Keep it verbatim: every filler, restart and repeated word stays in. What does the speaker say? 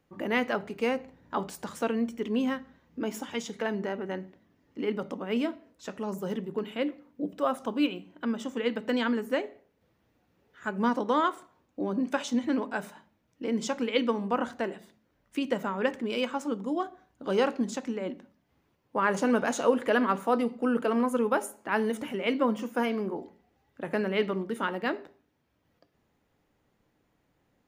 معجنات او كيكات او تستخسري ان انت ترميها، ما يصحش الكلام ده ابدا. العلبه الطبيعيه شكلها الظاهري بيكون حلو وبتقف طبيعي، اما شوفوا العلبه التانية عامله ازاي، حجمها تضاعف وما ينفعش ان احنا نوقفها لان شكل العلبه من بره اختلف، في تفاعلات كيميائيه حصلت جوه غيرت من شكل العلبه. وعلشان ما بقاش اقول كلام على الفاضي وكله كلام نظري وبس، تعالوا نفتح العلبه ونشوف فيها ايه من جوه. ركننا العلبه نضيفها على جنب.